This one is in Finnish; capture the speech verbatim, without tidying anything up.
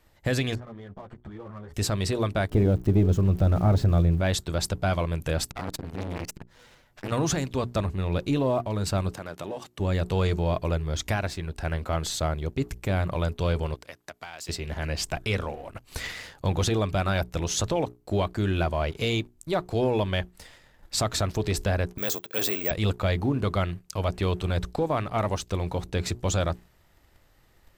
Helsingin Sanomien palkittu journalisti Sami Sillanpää kirjoitti viime sunnuntaina Arsenalin väistyvästä päävalmentajasta Arsene Wengeristä. Hän on usein tuottanut minulle iloa, olen saanut häneltä lohtua ja toivoa, olen myös kärsinyt hänen kanssaan jo pitkään, olen toivonut, että pääsisin hänestä eroon. Onko Sillanpään ajattelussa tolkkua, kyllä vai ei? Ja kolme. Saksan futistähdet Mesut Özil ja Ilkay Gundogan ovat joutuneet kovan arvostelun kohteeksi poseerat